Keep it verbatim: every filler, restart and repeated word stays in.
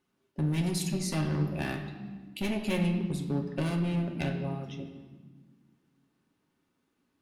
The ministry settled at Kanikeni was built earlier and larger.